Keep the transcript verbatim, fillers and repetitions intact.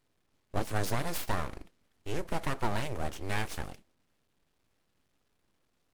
With Rosetta Stone, you pick up a language naturally.